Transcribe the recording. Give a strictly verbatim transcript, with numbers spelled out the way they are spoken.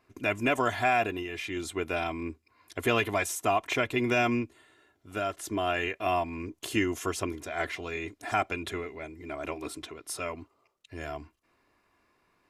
I've never had any issues with them. I feel like if I stop checking them, that's my um, cue for something to actually happen to it when, you know, I don't listen to it. So, yeah.